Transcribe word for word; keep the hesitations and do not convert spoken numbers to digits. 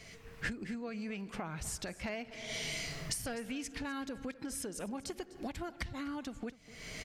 Who, who are you in Christ, okay? So these cloud of witnesses, and what, are the, what were a cloud of witnesses?